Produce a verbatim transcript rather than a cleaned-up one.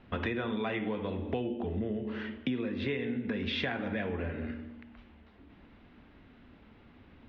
Meteren l'aigua del pou comú i la gent deixà de beure'n.